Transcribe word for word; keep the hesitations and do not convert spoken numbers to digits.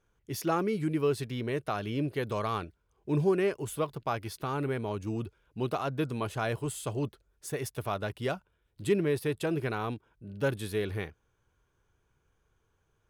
اسلامی یونیورسٹی میں تعلیم کے دوران انہوں نے اس وقت پاکستان میں موجود متعدد مشائخ الصحوت سے استفادہ کیا جن میں سے چند کے نام درج ذیل ہیں۔